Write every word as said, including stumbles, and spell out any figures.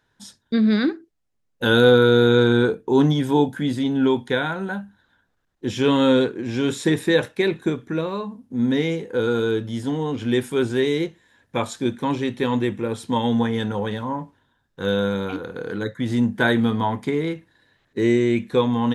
Mhm. Euh, au niveau cuisine locale, je, je sais faire quelques plats, mais euh, disons, je les faisais parce que quand j'étais en déplacement au Moyen-Orient, euh, la cuisine thaï me manquait. Et comme on